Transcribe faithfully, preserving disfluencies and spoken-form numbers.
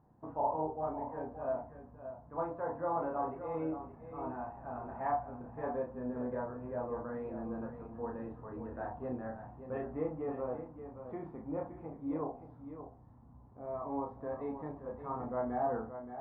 Fault one because uh, when you start drilling it on the eighth, on a um, half of the pivot, and then we got we got a little rain, and then it took four days for it to get back in there. But it did give us two significant yields, uh, almost uh, eight tenths of a ton of dry matter.